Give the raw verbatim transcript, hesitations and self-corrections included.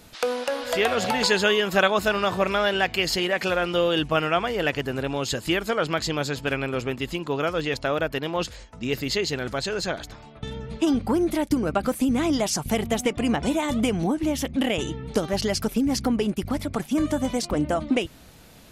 Cielos grises hoy en Zaragoza en una jornada en la que se irá aclarando el panorama y en la que tendremos cierzo. Las máximas se esperan en los veinticinco grados y hasta ahora tenemos dieciséis en el Paseo de Sagasta. Encuentra tu nueva cocina en las ofertas de primavera de Muebles Rey. Todas las cocinas con veinticuatro por ciento de descuento. Ve